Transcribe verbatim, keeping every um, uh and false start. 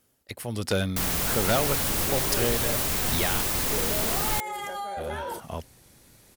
Ik vond het een geweldig optreden. Ja. Uh, al